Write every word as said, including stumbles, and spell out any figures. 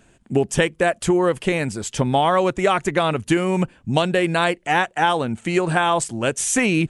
will take that tour of Kansas tomorrow at the Octagon of Doom, Monday night at Allen Fieldhouse. Let's see